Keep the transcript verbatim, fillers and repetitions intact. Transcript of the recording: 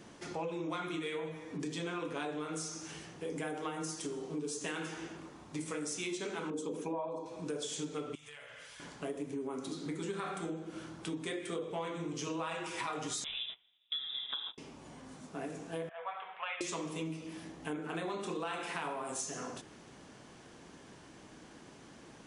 all in one video, the general guidelines, uh, guidelines to understand differentiation and also flaws that should not be there, right? If you want to, because you have to to get to a point in which you like how you see, right? I, I want to play something, and, and I want to like how I sound.